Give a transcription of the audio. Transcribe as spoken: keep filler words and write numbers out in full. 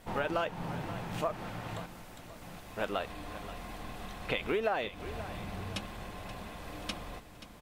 Red light. Fuck. Red light. Okay, green light.